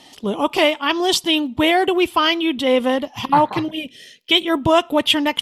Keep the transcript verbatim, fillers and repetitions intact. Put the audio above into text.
Okay, I'm listening. Where do we find you, David? How can we get your book? What's your next